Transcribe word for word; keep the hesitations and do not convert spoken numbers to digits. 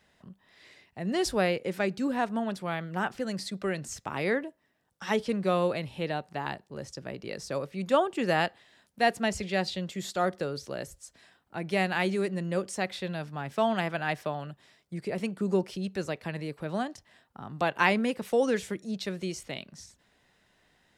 And this way, if I do have moments where I'm not feeling super inspired, I can go and hit up that list of ideas. So if you don't do that, that's my suggestion, to start those lists. Again, I do it in the notes section of my phone. I have an iPhone. You can, I think Google Keep is like kind of the equivalent, um, but I make folders for each of these things.